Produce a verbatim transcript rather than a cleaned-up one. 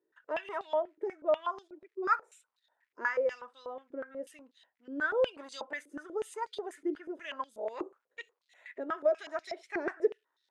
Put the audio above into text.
a minha mão pegou uma luva de boxe. Aí ela falou pra mim assim, não, Ingrid, eu preciso você aqui, você tem que vir. Eu falei, eu não vou, eu não vou, tô de atestado.